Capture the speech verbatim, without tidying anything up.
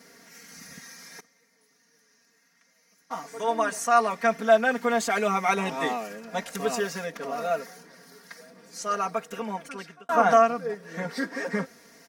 دوماج الصاله وكان بلانا كنا نشعلوها مع الهدي ما كتبتش يا شريك الله غالب الصاله باك تغمهم تطلق الدخان